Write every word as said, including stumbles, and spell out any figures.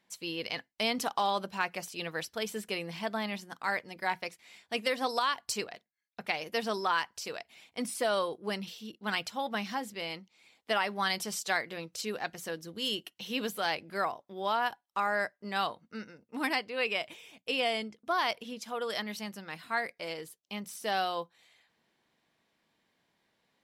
feed and into all the podcast universe places, getting the headliners and the art and the graphics. Like there's a lot to it. Okay. There's a lot to it. And so when he, when I told my husband that I wanted to start doing two episodes a week, he was like, girl, what are, no, mm-mm, we're not doing it. And, but he totally understands what my heart is. And so